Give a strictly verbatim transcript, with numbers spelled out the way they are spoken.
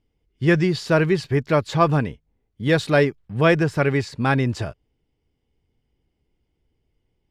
यदि सर्भिसभित्र छ भने यसलाई वैध सर्भिस मानिन्छ।